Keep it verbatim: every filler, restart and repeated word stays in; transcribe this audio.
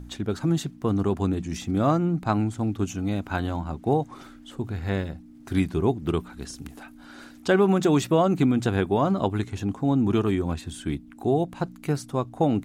칠백삼십 번으로 보내주시면 방송 도중에 반영하고 소개해 드리도록 노력하겠습니다. 짧은 문자 오십 원, 긴 문자 백 원, 어플리케이션 콩은 무료로 이용하실 수 있고 팟캐스트와 콩,